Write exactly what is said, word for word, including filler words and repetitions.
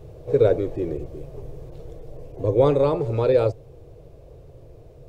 फिर राजनीति नहीं हुई। भगवान राम हमारे आस